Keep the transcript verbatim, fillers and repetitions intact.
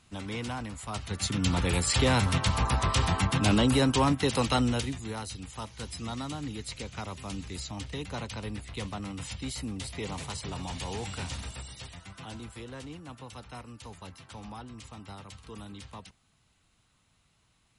namena any amin'ny faritra atsimon'ny Madagasikara. Nanaingy androany teto Antananarivo azy ny faritra Tsinanana ny hetsika caravane de santé karakarain'ny fikambanana fitisy ny ministera ny fahasalamam-bahoaka. Any ivelany nampahafantariny tao Vatican omaly ny fandaharam-potoanan'ny Papa